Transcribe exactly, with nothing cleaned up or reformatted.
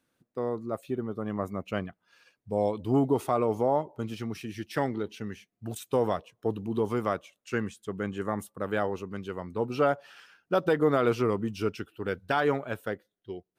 to dla firmy to nie ma znaczenia, bo długofalowo będziecie musieli się ciągle czymś boostować, podbudowywać czymś, co będzie wam sprawiało, że będzie wam dobrze, dlatego należy robić rzeczy, które dają efekt tu